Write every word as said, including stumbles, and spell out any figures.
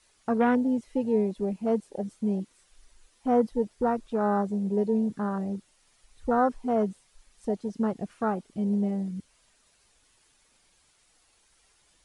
Around these figures were heads of snakes, heads with black jaws and glittering eyes, twelve heads such as might affright any man.